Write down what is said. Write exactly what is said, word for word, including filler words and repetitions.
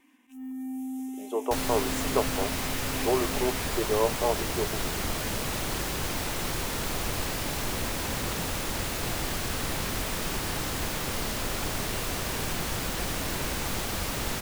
Ils ont ensemble six enfants, dont le comte Taylor Henry de Rouville.